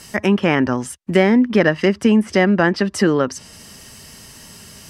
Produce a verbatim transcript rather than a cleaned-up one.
and candles. Then get a fifteen stem bunch of tulips.